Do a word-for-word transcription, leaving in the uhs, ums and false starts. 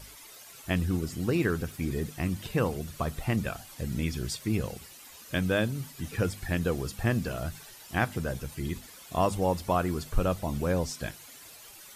and who was later defeated and killed by Penda at Mazer's Field. And then, because Penda was Penda, after that defeat, Oswald's body was put up on Whalestone.